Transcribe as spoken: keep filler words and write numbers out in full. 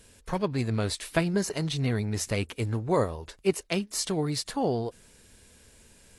Probably the most famous engineering mistake in the world. It's eight stories tall.